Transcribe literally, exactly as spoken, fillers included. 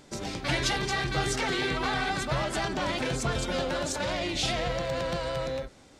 Kitchen tempers, worms, boys and blankets, let's build a spaceship.